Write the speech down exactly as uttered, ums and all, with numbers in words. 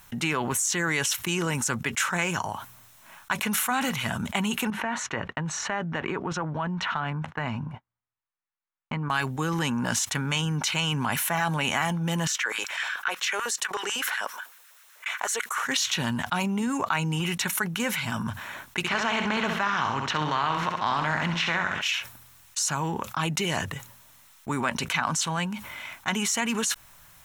deal with serious feelings of betrayal. I confronted him, and he confessed it and said that it was a one-time thing. In my willingness to maintain my family and ministry, I chose to believe him. As a Christian, I knew I needed to forgive him because I had made a vow to love, honor, and cherish. So I did. We went to counseling, and he said he was